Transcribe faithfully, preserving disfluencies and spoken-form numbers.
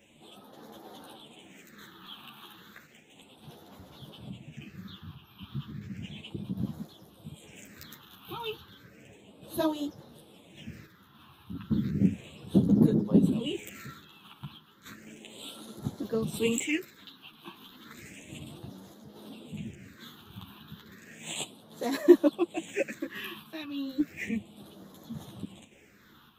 Zoe. Good boy, Zoe. We'll go swing too. Sammy.